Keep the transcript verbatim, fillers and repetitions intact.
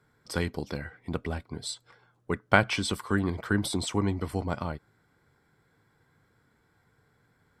table there in the blackness, with patches of green and crimson swimming before my eyes.